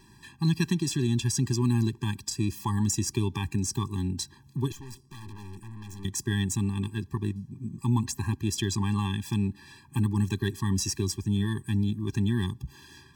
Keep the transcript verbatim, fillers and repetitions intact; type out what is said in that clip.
And look, I think it's really interesting because when I look back to pharmacy school back in Scotland, which was, by the way, an amazing experience and, and it's probably amongst the happiest years of my life and, and one of the great pharmacy schools within, Euro- and within Europe,